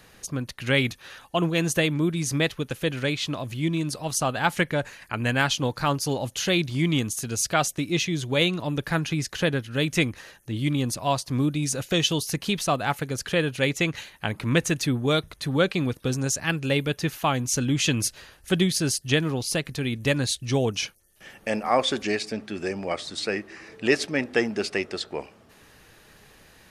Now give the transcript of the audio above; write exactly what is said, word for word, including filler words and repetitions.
grade. On Wednesday, Moody's met with the Federation of Unions of South Africa and the National Council of Trade Unions to discuss the issues weighing on the country's credit rating. The unions asked Moody's officials to keep South Africa's credit rating and committed to work to working with business and labour to find solutions. Fiduci's General Secretary Dennis George. And our suggestion to them was to say, let's maintain the status quo.